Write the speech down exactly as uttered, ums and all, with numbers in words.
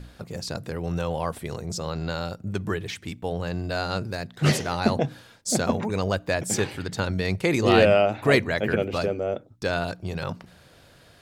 Guests out there will know our feelings on uh, the British people and uh, that cursed Isle. So we're going to let that sit for the time being. Katie lied. Yeah, great record. I can understand but, that. Uh, you know,